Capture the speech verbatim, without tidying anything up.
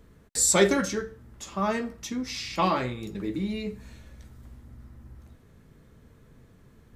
Scyther, it's your time to shine, baby.